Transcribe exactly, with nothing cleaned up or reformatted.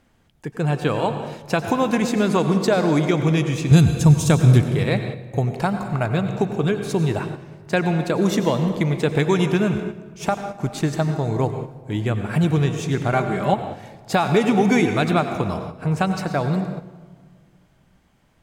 뜨끈하죠? 자, 코너 들으시면서 문자로 의견 보내주시는 청취자분들께 곰탕 컵라면 쿠폰을 쏩니다. 짧은 문자 오십 원, 긴 문자 백 원이 드는 샵 구칠삼공으로 의견 많이 보내주시길 바라고요. 자, 매주 목요일 마지막 코너, 항상 찾아오는